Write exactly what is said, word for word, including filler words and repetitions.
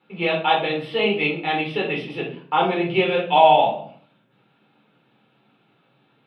Yeah, I've been saving, and he said this, he said, I'm going to give it all.